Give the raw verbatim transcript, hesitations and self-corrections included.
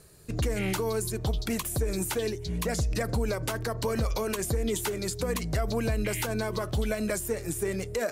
Kengozi kupit senseli yakula baka polo olo seni seni story yabulanda sana bakulanda senseni yeah.